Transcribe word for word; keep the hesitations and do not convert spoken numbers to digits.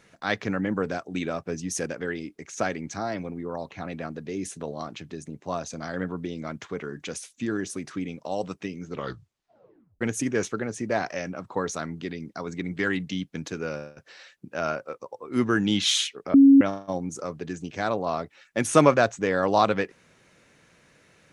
I can remember that lead up, as you said, that very exciting time when we were all counting down the days to the launch of Disney Plus. And I remember being on Twitter, just furiously tweeting all the things that are, we're going to see this, we're going to see that. And of course, I'm getting, I was getting very deep into the uh, uber niche uh, realms of the Disney catalog. And some of that's there. A lot of it